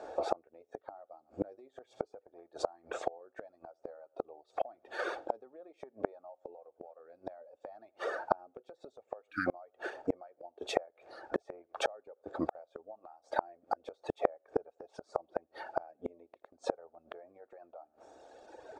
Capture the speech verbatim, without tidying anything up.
was underneath the caravan. Now these are specifically designed for draining as they're at the lowest point. Now there really shouldn't be an awful lot of water in there, if any, um, but just as a first time out, you might want to check to see, charge up the compressor one last time, and just to check that if this is something uh, you need to consider when doing your drain down.